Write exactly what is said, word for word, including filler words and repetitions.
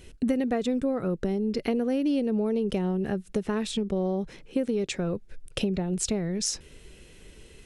Then a bedroom door opened, and a lady in a morning gown of the fashionable heliotrope came downstairs.